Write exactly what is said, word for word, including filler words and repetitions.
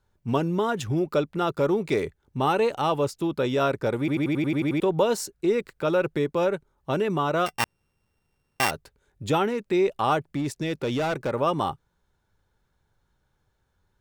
મનમાં જ હું કલ્પના કરું કે, મારે આ વસ્તુ તૈયાર કરવી તો બસ એક કલર પેપર અને મારા હાથ, જાણે તે આર્ટ પીસને તૈયાર કરવામાં